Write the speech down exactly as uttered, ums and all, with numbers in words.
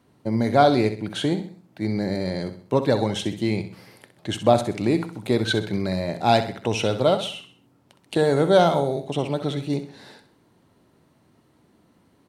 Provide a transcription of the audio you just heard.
μεγάλη έκπληξη την ε, πρώτη αγωνιστική της Basket League που κέρδισε την ε, ΑΕΚ εκτός έδρας και βέβαια ο Κώστας Μέξας έχει